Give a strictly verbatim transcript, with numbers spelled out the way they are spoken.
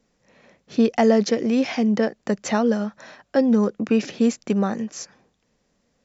he allegedly handed the teller A note with his demands